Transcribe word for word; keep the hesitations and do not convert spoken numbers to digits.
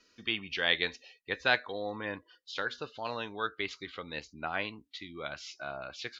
baby dragons, gets that golem in, starts the funneling work basically from this nine to uh, uh, six